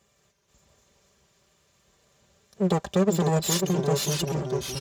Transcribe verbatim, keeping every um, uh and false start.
доктор за двадцать четвёртое сентября